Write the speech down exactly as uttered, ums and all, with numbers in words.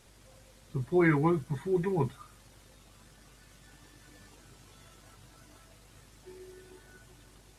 The boy awoke before dawn.